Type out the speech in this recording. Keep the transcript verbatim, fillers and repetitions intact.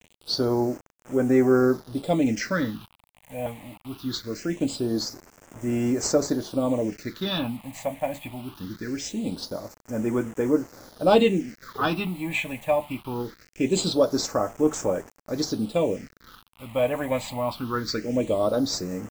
So when they were becoming entrained uh, with the use of our frequencies, the associated phenomena would kick in, and sometimes people would think that they were seeing stuff, and they would, they would, and I didn't, I didn't usually tell people, "Hey, this is what this track looks like." I just didn't tell them. But every once in a while, somebody was like, "Oh my God, I'm seeing,"